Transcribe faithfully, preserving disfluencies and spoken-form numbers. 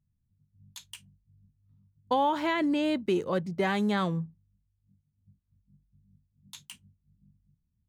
Ọhịa n'ebe ọdịda anyanwụ.